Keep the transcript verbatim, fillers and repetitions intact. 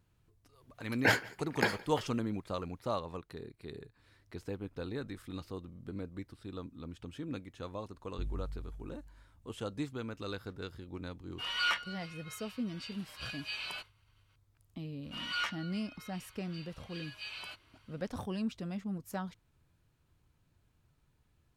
אני מניח, קודם כל, בטוח שונה ממוצר למוצר, אבל כסטייטמנט כללי, עדיף לנסות באמת בי טו סי למשתמשים, נגיד שעברת את כל הרגולציה וכו', או שעדיף באמת ללכת דרך ארגוני הבריאות. תראה, זה בסוף עניין של נפחים. כשאני עושה הסכם עם בית חולים, ובית החולים משתמש במוצר